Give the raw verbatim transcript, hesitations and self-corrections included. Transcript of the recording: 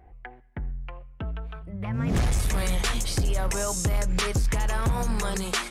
That my best friend, she a real bad bitch, got her own money.